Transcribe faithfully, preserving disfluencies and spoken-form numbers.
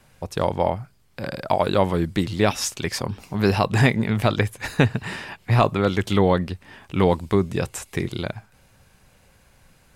Att jag var, ja, jag var ju billigast liksom. Och vi hade en väldigt, vi hade väldigt låg, låg budget till